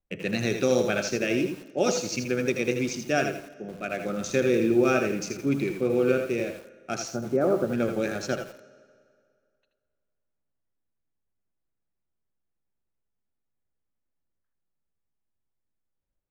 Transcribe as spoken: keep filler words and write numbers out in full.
tenés de todo para hacer ahí, o si simplemente querés visitar como para conocer el lugar, el circuito y después volverte a, a Santiago, también lo podés hacer.